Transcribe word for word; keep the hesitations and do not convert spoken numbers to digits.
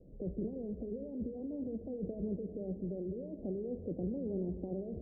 Pues nada, enseguida ampliamos esta y todas las noticias del día. Saludos, que tal, muy buenas tardes.